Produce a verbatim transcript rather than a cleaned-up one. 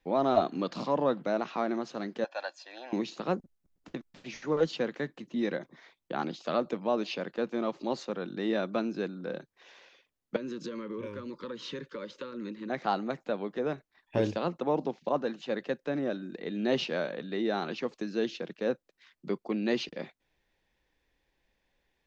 وانا متخرج بقالي حوالي مثلا كده ثلاث سنين، واشتغلت في شوية شركات كتيرة. يعني اشتغلت في بعض الشركات هنا في مصر، اللي هي بنزل بنزل زي ما بيقولوا كده اه. مقر الشركة، واشتغل من هناك على المكتب وكده. حلو. واشتغلت برضه في بعض الشركات تانية ال- الناشئة، اللي هي أنا شفت ازاي الشركات بتكون ناشئة.